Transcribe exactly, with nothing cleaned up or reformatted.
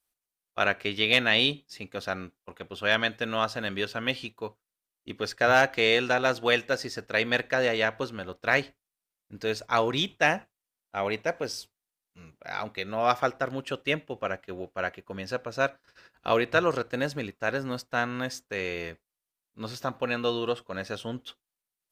para que lleguen ahí, sin que, o sea, porque pues obviamente no hacen envíos a México, y pues cada que él da las vueltas y se trae merca de allá, pues me lo trae. Entonces, ahorita, ahorita pues, aunque no va a faltar mucho tiempo para que, para que comience a pasar, ahorita los retenes militares no están, este, no se están poniendo duros con ese asunto.